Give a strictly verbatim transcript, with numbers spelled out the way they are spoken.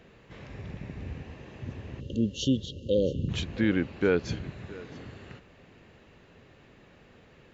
включить а четыре пять